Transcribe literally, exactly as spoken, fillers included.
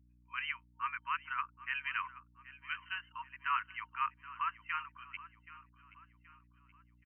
మరియు ఆమె పాత్ర Elvira, mistress of the dark యొక్క హాస్యానుకృతి.